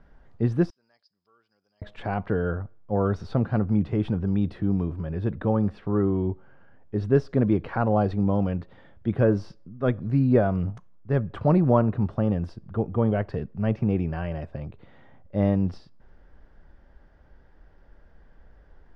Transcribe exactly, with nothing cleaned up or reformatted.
Is this the next version or the next chapter, or is it some kind of mutation of the Me Too movement? Is it going through, is this going to be a catalyzing moment? Because like the, um, they have twenty-one complainants go, going back to nineteen eighty-nine, I think. And